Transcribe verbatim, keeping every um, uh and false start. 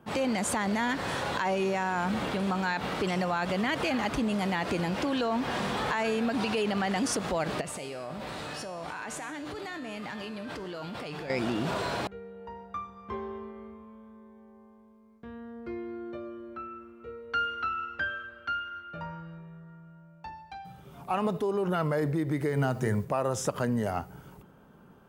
Na sana ay uh, yung mga pinanawagan natin at hiningan natin ng tulong ay magbigay naman ng suporta sa iyo. So, aasahan po namin ang inyong tulong kay Girlie. Ano man tulong na may bibigay natin para sa kanya